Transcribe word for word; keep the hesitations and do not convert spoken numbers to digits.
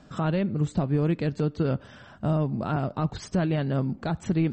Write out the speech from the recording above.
ხარე რუსთავი ორი კერძოდ აქვს ძალიან მკაცრი